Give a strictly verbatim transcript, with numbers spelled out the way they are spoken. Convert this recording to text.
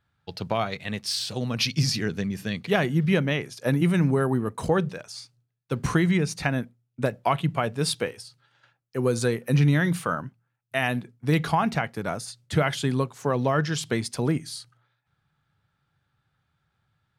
to buy, and it's so much easier than you think. Yeah, you'd be amazed. And even where we record this, the previous tenant that occupied this space, it was an engineering firm, and they contacted us to actually look for a larger space to lease.